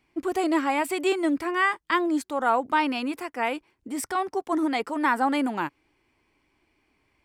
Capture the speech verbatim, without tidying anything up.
आं फोथायनो हायासै दि नोंथाङा आंनि स्ट'रआव बायनायनि थाखाय डिसकाउन्ट कुपन होनायखौ नाजावनाय नङा।